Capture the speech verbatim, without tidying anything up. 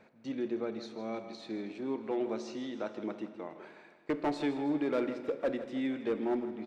dit le débat du soir de ce jour, dont voici la thématique. Que pensez-vous de la liste additive des membres du